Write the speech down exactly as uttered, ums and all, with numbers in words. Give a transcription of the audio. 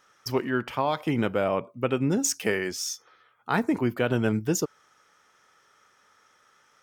what you're talking about. But in this case, I think we've got an invisible